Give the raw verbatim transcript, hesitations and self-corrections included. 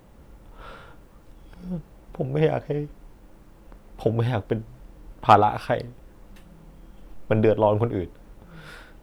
ผมไม่อยากให้ผมไม่อยากเป็นภาระใครมันเดือดร้อนคนอื่น